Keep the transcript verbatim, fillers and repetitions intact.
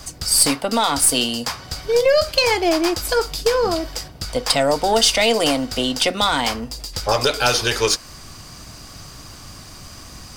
Super Marcy. Look at it, it's so cute. The terrible Australian Bee Jermaine. I'm the, as Nicholas.